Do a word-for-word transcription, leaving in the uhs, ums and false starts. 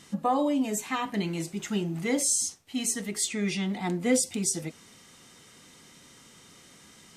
Bowing is happening is between this piece of extrusion and this piece of extrusion.